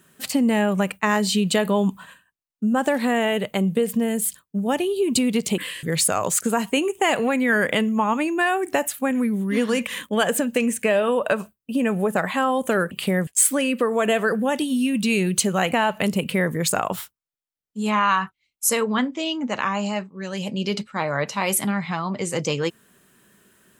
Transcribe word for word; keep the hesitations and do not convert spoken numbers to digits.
To know, like, as you juggle motherhood and business, what do you do to take care of yourselves? Because I think that when you're in mommy mode, that's when we really let some things go of, you know, with our health or care of sleep or whatever. What do you do to like up and take care of yourself? Yeah. So one thing that I have really needed to prioritize in our home is a daily